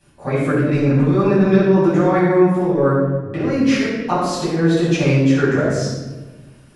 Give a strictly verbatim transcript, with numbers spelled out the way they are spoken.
Quite forgetting the room in the middle of the drawing room floor, Billy tripped upstairs to change her dress.